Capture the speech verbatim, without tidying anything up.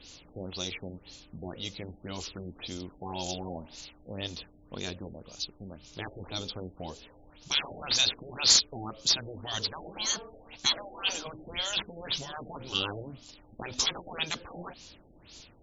translation, but you can feel free to follow along. And, oh yeah, I do have my glasses. Matthew seven twenty-four. Vamos as curas for seven words. No more. Everyone who hears this word of mine and put it into practice